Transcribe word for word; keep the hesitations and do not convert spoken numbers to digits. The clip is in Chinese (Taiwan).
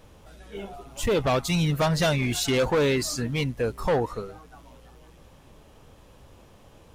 确保经营方向与协会使命的扣合